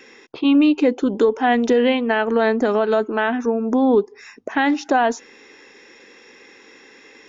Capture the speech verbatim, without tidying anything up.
تیمی که تو دو پنجره نقل و انتقالات محروم بود، پنج تا از